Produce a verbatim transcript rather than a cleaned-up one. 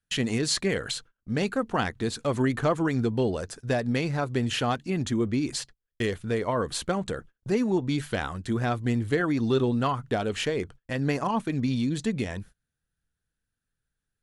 is scarce, make a practice of recovering the bullets that may have been shot into a beast. If they are of spelter, they will be found to have been very little knocked out of shape and may often be used again